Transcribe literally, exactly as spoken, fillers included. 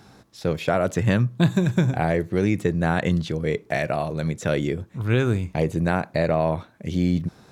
So shout out to him. I really did not enjoy it at all, let me tell you. Really? I did not at all. He